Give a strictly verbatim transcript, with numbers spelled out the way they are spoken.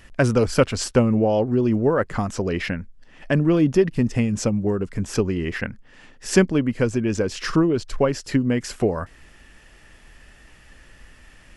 as though such a stone wall really were a consolation, and really did contain some word of conciliation, simply because it is as true as twice two makes four.